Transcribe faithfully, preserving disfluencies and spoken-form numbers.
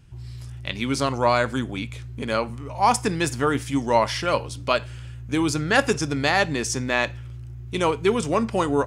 And he was on Raw every week. You know, Austin missed very few Raw shows, but there was a method to the madness in that, you know, there was one point where